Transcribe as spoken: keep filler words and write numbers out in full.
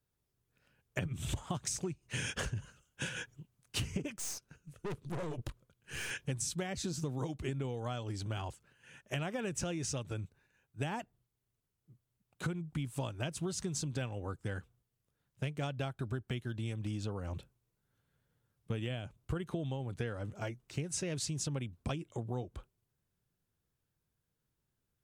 And Moxley kicks the rope and smashes the rope into O'Reilly's mouth. And I got to tell you something. That couldn't be fun. That's risking some dental work there. Thank God Doctor Britt Baker D M D is around. But yeah, pretty cool moment there. I, I can't say I've seen somebody bite a rope.